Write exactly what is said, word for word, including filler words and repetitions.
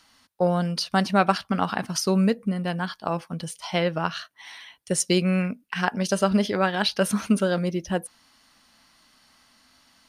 Und manchmal wacht man auch einfach so mitten in der Nacht auf und ist hellwach. Deswegen hat mich das auch nicht überrascht, dass unsere Meditation